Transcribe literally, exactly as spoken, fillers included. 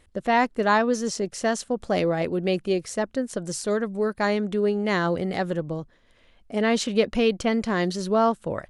The fact that I was a successful playwright would make the acceptance of the sort of work I am doing now inevitable, and I should get paid ten times as well for it.